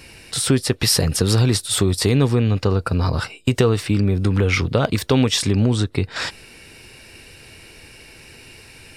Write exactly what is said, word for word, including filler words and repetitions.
стосується пісень, це взагалі стосується і новин на телеканалах, і телефільмів, дубляжу, да? І в тому числі музики.